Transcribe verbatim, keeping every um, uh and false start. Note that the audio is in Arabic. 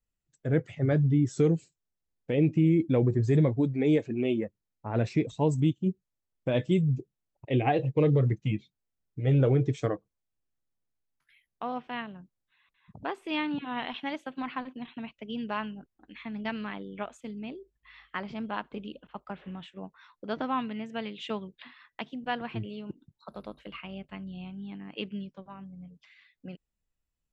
ربح مادي صرف. فانت لو بتبذلي مجهود مية في المية على شيء خاص بيكي، فاكيد العائد هيكون اكبر بكتير من لو انت في شراكه. اه فعلا. بس يعني احنا لسه في مرحلة ان احنا محتاجين بقى ان إن احنا نجمع رأس المال علشان بقى ابتدي افكر في المشروع. وده طبعا بالنسبة للشغل. اكيد بقى الواحد ليه مخططات في الحياة تانية. يعني انا ابني طبعا من ال... من